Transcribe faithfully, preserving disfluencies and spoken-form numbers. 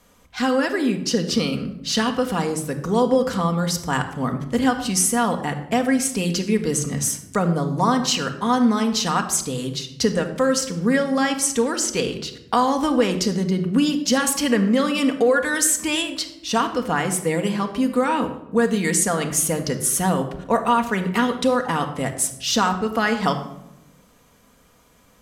However you cha-ching, Shopify is the global commerce platform that helps you sell at every stage of your business. From the launch your online shop stage to the first real-life store stage, all the way to the did we just hit a million orders stage, Shopify's there to help you grow. Whether you're selling scented soap or offering outdoor outfits, Shopify helps.